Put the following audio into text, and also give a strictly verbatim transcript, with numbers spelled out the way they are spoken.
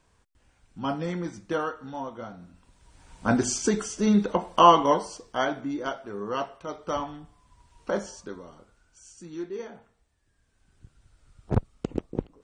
My name is Derek Morgan. On the sixteenth of August, I'll be at the Rotterdam Festival. See you there.